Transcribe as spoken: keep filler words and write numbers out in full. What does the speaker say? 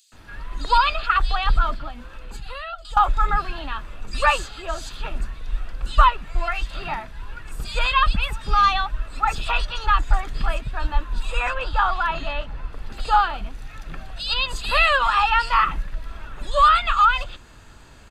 One halfway up Oakland, two Gopher Marina, race Heels kids, fight for it here. Sit up is Lyle, we're taking that first place from them. Here we go, Light eight. Good. In two A M S, one on